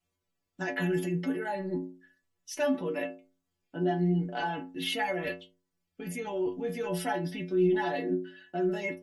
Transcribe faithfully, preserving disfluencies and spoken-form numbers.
that kind of thing. Put your own stamp on it, and then uh, share it with your with your friends, people you know, and they